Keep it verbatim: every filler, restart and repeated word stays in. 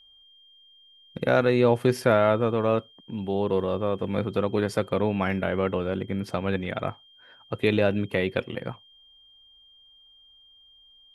यार ये ऑफिस से आया था, थोड़ा बोर हो रहा था, तो मैं सोच रहा कुछ ऐसा करूँ माइंड डाइवर्ट हो जाए, लेकिन समझ नहीं आ रहा। अकेले आदमी क्या ही कर लेगा।